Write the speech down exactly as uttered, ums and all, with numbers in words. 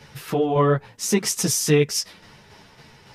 four, six to six.